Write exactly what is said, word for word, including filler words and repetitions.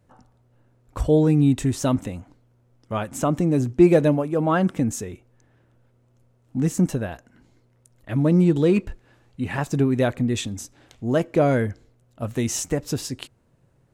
calling you to something, right? Something that's bigger than what your mind can see. Listen to that. And when you leap, you have to do it without conditions. Let go of these steps of security.